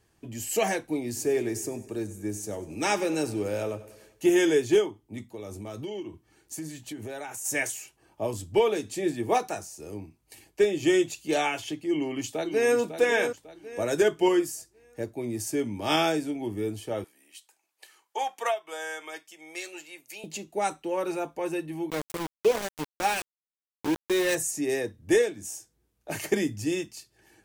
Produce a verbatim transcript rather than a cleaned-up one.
de só reconhecer a eleição presidencial na Venezuela, que reelegeu Nicolás Maduro, se tiver acesso aos boletins de votação. Tem gente que acha que Lula está ganhando Lula está tempo ganhando, está ganhando. para depois reconhecer mais um governo chavista. O problema é que menos de vinte e quatro horas após a divulgação do resultado, o T S E deles, acredite,